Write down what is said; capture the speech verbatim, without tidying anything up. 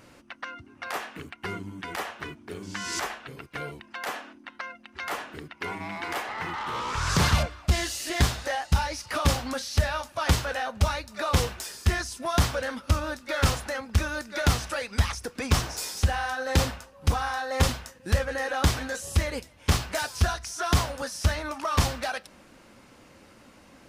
This is that ice cold Michelle fight for that white gold. This one for them hood girls, them good girls, straight masterpieces. Stylin', wildin', living it up in the city. Got Chuck's on with Saint Laurent. Got a